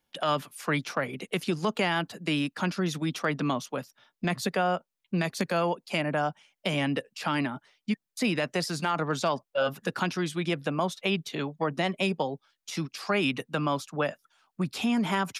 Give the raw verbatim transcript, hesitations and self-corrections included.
of free trade. If you look at the countries we trade the most with, Mexico, Mexico, Canada, and China, you see that this is not a result of the countries we give the most aid to were then able to trade the most with. We can have